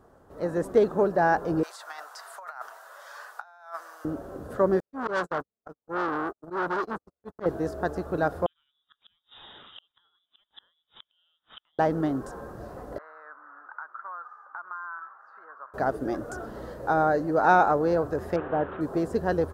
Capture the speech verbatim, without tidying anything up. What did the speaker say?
is a stakeholder engagement forum. Um, from a few years ago, we reinstituted this particular forum. Alignment um, across our spheres of government. Uh, you are aware of the fact that we basically